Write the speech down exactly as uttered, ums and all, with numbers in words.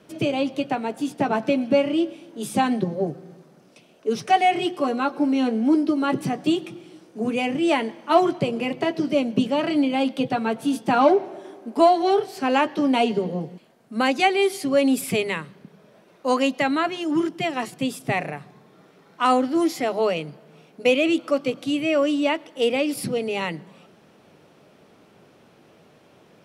erailketa matxista baten berri izan dugu. Euskal Herriko emakumeon mundu martxatik, gure herrian aurten gertatu den bigarren erailketa matxista hau gogor salatu nahi dugu. Maialen zuen izena, hogeita hamabi urte gazteiztarra, haurdun zegoen, bere bikotekide ohiak erail zuenean,